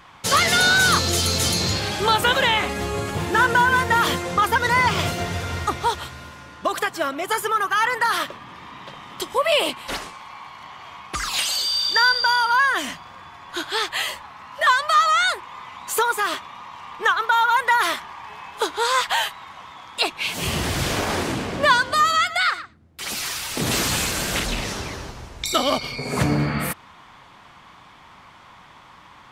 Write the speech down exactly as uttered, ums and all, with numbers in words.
政宗、ナンバーワンだ政宗。あ、僕たちは目指すものがあるんだ。トビー、ナンバーワン。あ、ナンバーワン。そうさ、ナンバーワンだ。あ、え、ナンバーワンだ。あっ。